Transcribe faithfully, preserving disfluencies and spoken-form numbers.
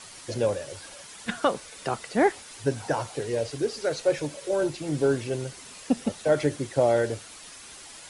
is known as. Oh, Doctor? The Doctor, yeah. So this is our special quarantine version of Star Trek Picard.